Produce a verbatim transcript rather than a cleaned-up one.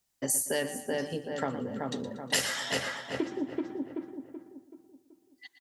the, the people probably, probably, probably.